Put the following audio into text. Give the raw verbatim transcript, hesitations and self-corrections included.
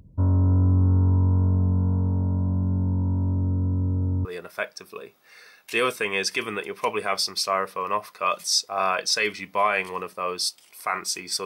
and effectively. The other thing is, given that you'll probably have some styrofoam offcuts, uh, it saves you buying one of those fancy sort